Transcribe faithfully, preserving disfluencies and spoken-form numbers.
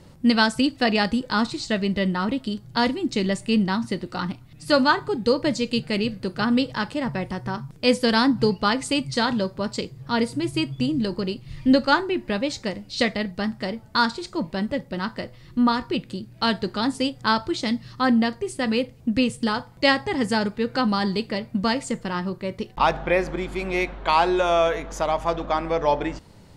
निवासी फरियादी आशीष रविंद्र नावरे की अरविंद ज्वेलर्स के नाम से दुकान है। सोमवार को दो बजे के करीब दुकान में अकेला बैठा था। इस दौरान दो बाइक से चार लोग पहुंचे और इसमें से तीन लोगों ने दुकान में प्रवेश कर शटर बंद कर आशीष को बंधक बनाकर मारपीट की और दुकान से आभूषण और नकदी समेत बीस लाख तिहत्तर हजार रूपयों का माल लेकर बाइक से फरार हो गए थे। आज प्रेस ब्रीफिंग एक काल एक सराफा दुकानवर रॉबरी